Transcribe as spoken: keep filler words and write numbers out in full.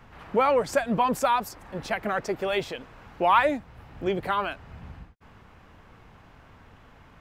Well, we're setting bump stops and checking articulation. Why? Leave a comment.